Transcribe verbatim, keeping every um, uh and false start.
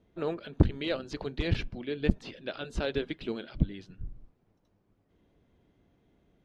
Die Spannung an Primär- und Sekundärspule lässt sich an der Anzahl der Wicklungen ablesen.